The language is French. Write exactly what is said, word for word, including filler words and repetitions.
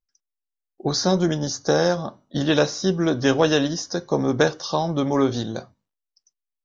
Au sein du ministère, il est la cible des royalistes comme Bertrand de Molleville.